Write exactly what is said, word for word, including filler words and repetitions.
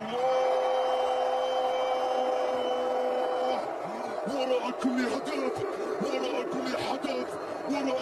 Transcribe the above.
وراء كل هدف، وراء كل حدث، وراء